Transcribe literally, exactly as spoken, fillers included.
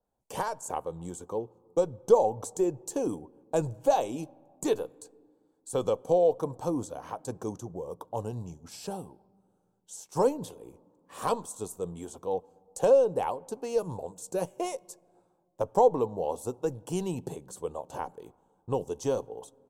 Cats have a musical, but dogs did too, and they didn't. So the poor composer had to go to work on a new show. Strangely, Hamsters the Musical turned out to be a monster hit. The problem was that the guinea pigs were not happy, nor the gerbils,